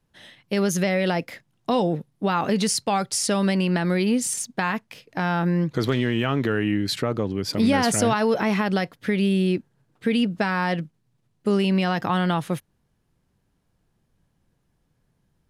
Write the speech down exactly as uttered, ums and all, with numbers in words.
it was very like, oh, wow. It just sparked so many memories back. Um, because when you were younger, you struggled with some yeah, of this, right? so I, w- I had like pretty, pretty bad bulimia, like on and off of